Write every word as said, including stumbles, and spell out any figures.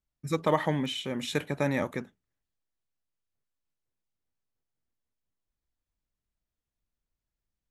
الذات تبعهم مش مش شركة تانية او كده.